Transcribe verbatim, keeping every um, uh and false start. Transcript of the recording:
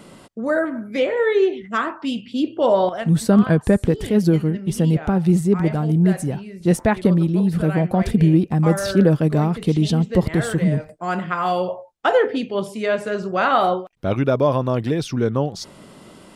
Nous sommes un peuple très heureux et ce n'est pas visible dans les médias. J'espère que mes livres vont contribuer à modifier le regard que les gens portent sur nous. Paru d'abord en anglais sous le nom